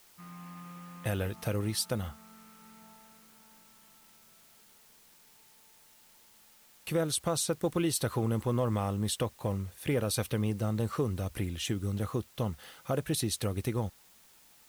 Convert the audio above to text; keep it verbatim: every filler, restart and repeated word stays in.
Eller terroristerna. Kvällspasset på polisstationen på Norrmalm i Stockholm fredags eftermiddagen den sjunde april tjugohundrasjutton hade precis dragit igång.